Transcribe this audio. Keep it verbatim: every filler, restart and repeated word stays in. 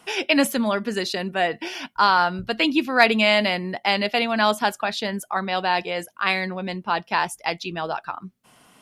in a similar position, but um, but thank you for writing in. And and if anyone else has questions, our mailbag is iron women podcast at gmail dot com.